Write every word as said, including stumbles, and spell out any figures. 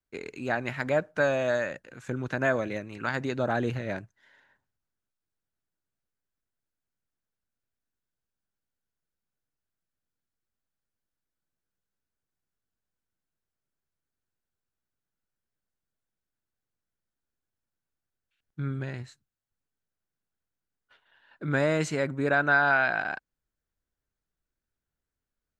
يعني حاجات آه، في المتناول، يعني الواحد يقدر عليها يعني. ماشي. ماشي يا كبير، انا